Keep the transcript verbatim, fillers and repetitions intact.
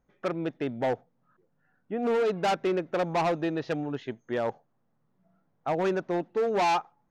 Permitibo. Yun ho ay dati nagtrabaho din na sa munisipyo. Ako'y natutuwa